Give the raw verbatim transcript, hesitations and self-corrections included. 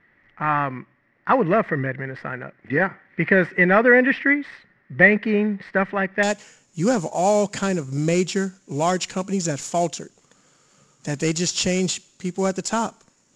Um, I would love for MedMen to sign up. Yeah. Because in other industries, banking, stuff like that, you have all kind of major, large companies that faltered, that they just changed people at the top.